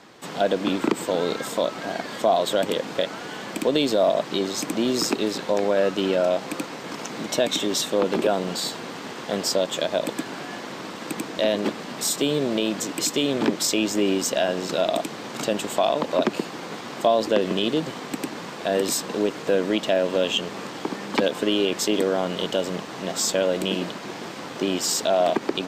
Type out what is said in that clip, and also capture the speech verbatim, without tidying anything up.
I W files right here. Okay, what these are is these is are where the, uh, the textures for the guns and such are held, and Steam needs Steam sees these as uh, potential file like files that are needed, as with the retail version. To, for the E X E to run, it doesn't necessarily need these uh,